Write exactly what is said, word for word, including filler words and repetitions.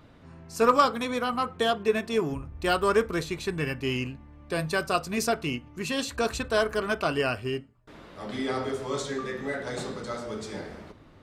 सर्व अग्निवीरांना tab देण्यात येऊन त्याद्वारे प्रशिक्षण देण्यात येईल। त्यांच्या चाचणीसाठी विशेष कक्ष तयार करण्यात आले आहेत। अभी यहाँ पे फर्स्ट इनटेक में अट्ठाईस सौ पचास बच्चे आए हैं।